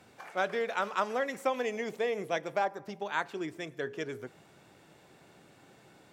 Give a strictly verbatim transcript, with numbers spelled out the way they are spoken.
But dude, I'm, I'm learning so many new things, like the fact that people actually think their kid is the